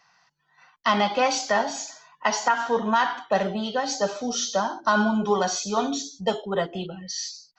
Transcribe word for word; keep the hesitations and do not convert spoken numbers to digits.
En aquestes està format per bigues de fusta amb ondulacions decoratives.